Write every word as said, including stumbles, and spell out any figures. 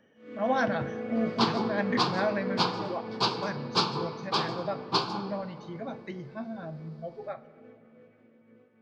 เพราะว่านะกูกูทำงานดึกมากเลยมันกูอ่ะบ้านสวนใช่ไหมแล้วแบบกูนอนอีกทีก็แบบตีห้าแล้วกูแบบ